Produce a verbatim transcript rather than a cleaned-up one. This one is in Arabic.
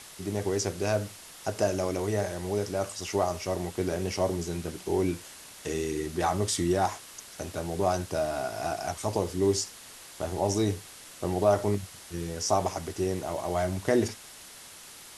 الدنيا كويسه في دهب. حتى لو لو هي موجوده تلاقيها رخيصه شويه عن شرم وكده، لان شرم زي انت بتقول إيه، بيعاملوك سياح. فانت الموضوع انت الخطوه الفلوس، فاهم قصدي؟ فالموضوع يكون إيه، صعب حبتين او او مكلف.